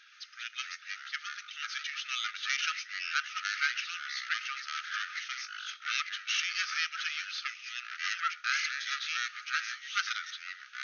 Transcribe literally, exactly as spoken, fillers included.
She is able to use her own power and duty as president.